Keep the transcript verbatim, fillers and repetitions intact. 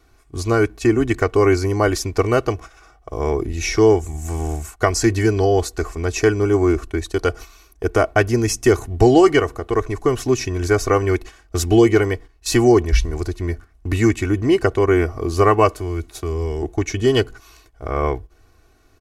знают те люди, которые занимались интернетом еще в конце девяностых, в начале нулевых. То есть это, это один из тех блогеров, которых ни в коем случае нельзя сравнивать с блогерами сегодняшними, вот этими бьюти-людьми, которые зарабатывают кучу денег